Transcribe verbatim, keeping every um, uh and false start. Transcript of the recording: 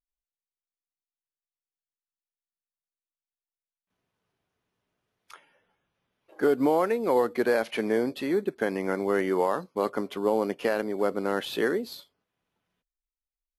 Good morning or good afternoon to you, depending on where you are. Welcome to Roland Academy webinar series.